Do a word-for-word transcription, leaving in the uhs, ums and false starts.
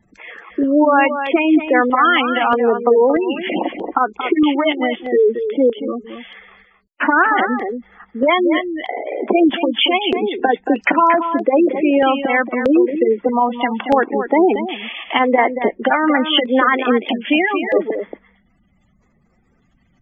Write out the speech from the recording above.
would change their mind on the belief of two witnesses to crime, then things would change. But because they feel their belief is the most important thing, and that the government should not interfere with it,